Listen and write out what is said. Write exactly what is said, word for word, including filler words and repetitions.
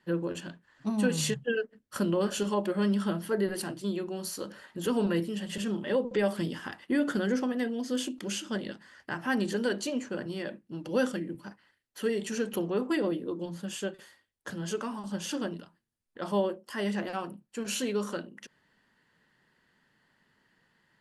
的过程。就其实嗯很多时候，比如说你很奋力的想进一个公司，你最后没进成，其实没有必要很遗憾，因为可能就说明那个公司是不适合你的，哪怕你真的进去了，你也嗯不会很愉快。所以就是总归会有一个公司是可能是刚好很适合你的，然后他也想要你，就是一个很